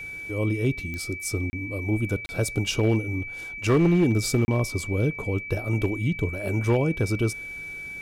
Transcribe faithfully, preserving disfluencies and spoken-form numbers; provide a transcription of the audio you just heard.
the early eighties. It's an, a movie that has been shown in Germany in the cinemas as well, called Der Android, or The Android as it is